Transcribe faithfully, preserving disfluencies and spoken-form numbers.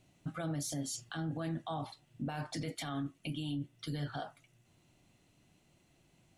promises and went off back to the town again to get help.